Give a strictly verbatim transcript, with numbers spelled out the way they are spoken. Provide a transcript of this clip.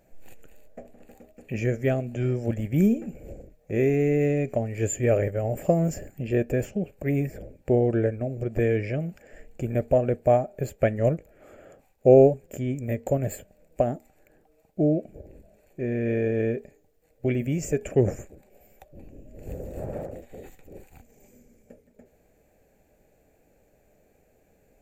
Je viens de Bolivie et quand je suis arrivé en France, j'étais surprise pour le nombre de gens qui ne parlaient pas espagnol ou qui ne connaissent pas où euh, Bolivie se trouve.